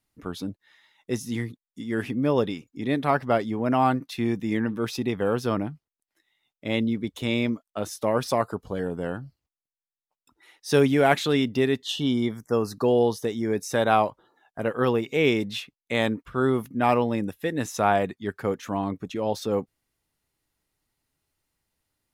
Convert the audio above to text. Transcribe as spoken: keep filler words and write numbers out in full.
person, is your your humility. You didn't talk about, you went on to the University of Arizona and you became a star soccer player there. So you actually did achieve those goals that you had set out at an early age, and proved not only in the fitness side your coach wrong, but you also